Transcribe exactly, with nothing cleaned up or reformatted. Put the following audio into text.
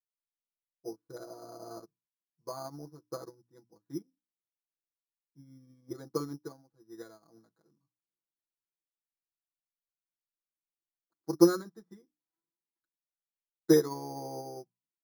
O sea, vamos a estar un tiempo así y eventualmente vamos a llegar a una calma. Afortunadamente sí, pero